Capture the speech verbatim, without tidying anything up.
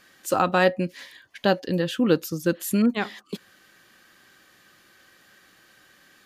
zu arbeiten, statt in der Schule zu sitzen. Ja.